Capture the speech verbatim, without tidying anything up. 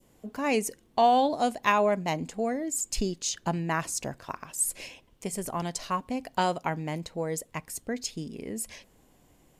Guys, all of our mentors teach a masterclass. This is on a topic of our mentors' expertise.